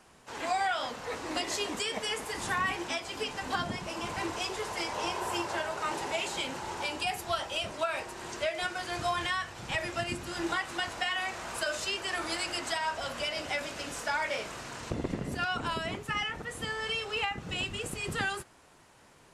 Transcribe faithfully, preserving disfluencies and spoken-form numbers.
world. But she did this to try and educate the public and get them interested in sea turtle conservation. And guess what? It worked. Their numbers are going up. Everybody's doing much, much better. So she did a really good job of getting everything started. So uh, inside our facility, we have baby sea turtles.